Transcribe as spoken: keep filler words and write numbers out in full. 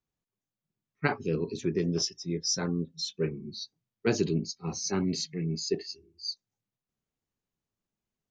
Prattville is within the City of Sand Springs. Residents are Sand Springs citizens.